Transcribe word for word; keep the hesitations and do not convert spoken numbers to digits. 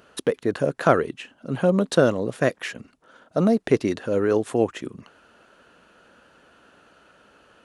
respected her courage and her maternal affection, and they pitied her ill fortune.